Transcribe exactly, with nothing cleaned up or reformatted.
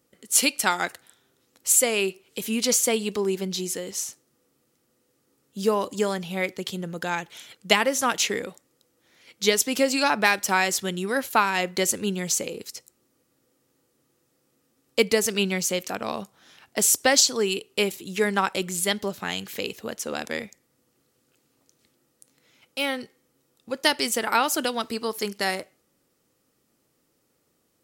TikTok say, if you just say you believe in Jesus, you'll you'll inherit the kingdom of God. That is not true. Just because you got baptized when you were five doesn't mean you're saved. It doesn't mean you're saved at all, especially if you're not exemplifying faith whatsoever. And with that being said, I also don't want people to think that